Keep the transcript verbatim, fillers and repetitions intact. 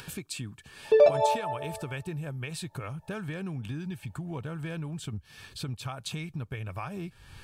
effektivt orientere mig efter, hvad den her masse gør. Der vil være nogle ledende figurer, der vil være nogen, som, som tager tæten og baner vej, ikke?